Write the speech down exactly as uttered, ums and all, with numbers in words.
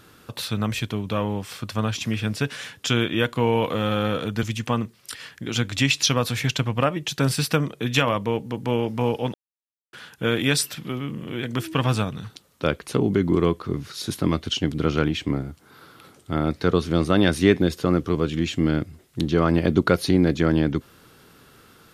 nam się to udało w dwanaście miesięcy. Czy jako e, widzi pan, że gdzieś trzeba coś jeszcze poprawić, czy ten system działa, bo, bo, bo, bo on jest jakby wprowadzany? Tak, co ubiegły rok systematycznie wdrażaliśmy te rozwiązania. Z jednej strony prowadziliśmy działania edukacyjne, działania edukacyjne